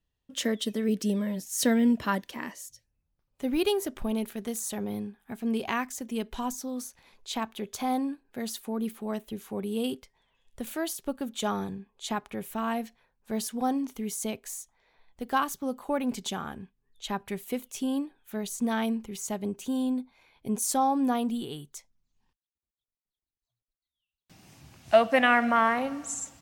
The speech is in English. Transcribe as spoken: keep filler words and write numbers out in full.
Church of the Redeemer's Sermon Podcast. The readings appointed for this sermon are from the Acts of the Apostles, chapter ten, verse forty-four through forty-eight, the first book of John, chapter five, verse one through six, the Gospel according to John, chapter fifteen, verse nine through seventeen, and Psalm ninety-eight. Open our minds